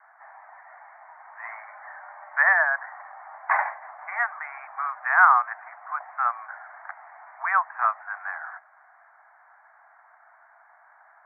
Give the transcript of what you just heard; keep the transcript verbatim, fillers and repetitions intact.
The bed can be moved down if you put some wheel tubs in there.